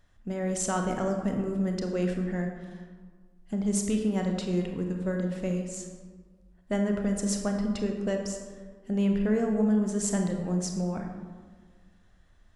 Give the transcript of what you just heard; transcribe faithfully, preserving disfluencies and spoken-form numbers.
Mary saw the eloquent movement away from her, and his speaking attitude with averted face. Then the princess went into eclipse, and the imperial woman was ascendant once more.